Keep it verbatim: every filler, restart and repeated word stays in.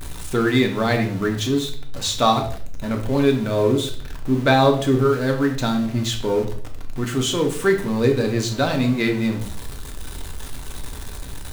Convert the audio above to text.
thirty in riding breeches, a stock, and a pointed nose, who bowed to her every time he spoke, which was so frequently that his dining gave the